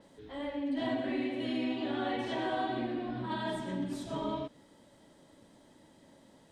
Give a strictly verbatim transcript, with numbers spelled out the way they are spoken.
And everything I tell you has been spoken.